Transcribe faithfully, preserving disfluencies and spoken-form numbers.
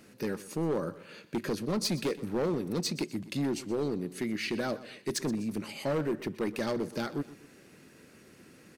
Therefore, because once you get rolling, once you get your gears rolling and figure shit out, it's going to be even harder to break out of that